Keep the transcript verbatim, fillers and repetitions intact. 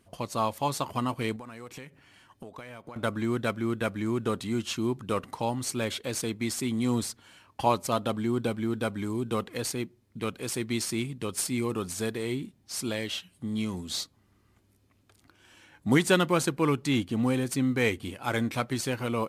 kgotsa fa o sa kgona go e bona yotlhe o ka ya kwa w w w dot youtube dot com slash S A B C news kgotsa w w w dot s a b c dot co dot z a slash news. Moitseanape wa sepolotiki Moeletsi Mbeki a re ntlhapisegelo